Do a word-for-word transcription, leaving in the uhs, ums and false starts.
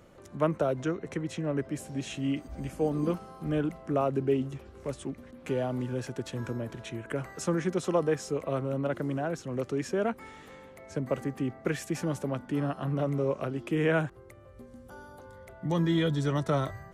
vantaggio è che è vicino alle piste di sci di fondo nel Pla de Beil qua su, che è a millesettecento metri circa. Sono riuscito solo adesso ad andare a camminare, sono le otto di sera, siamo partiti prestissimo stamattina andando all'Ikea. Buondì, oggi è giornata